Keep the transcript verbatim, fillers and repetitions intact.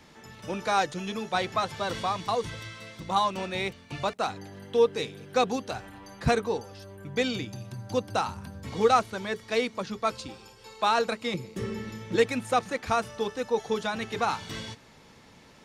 उनका झुंझुनू बाईपास पर farm house है। वहां उन्होंने बतख, तोते, कबूतर, खरगोश, बिल्ली, कुत्ता, घोड़ा समेत कई पशु पक्षी पाल रखे हैं। लेकिन सबसे खास तोते को खो जाने के बाद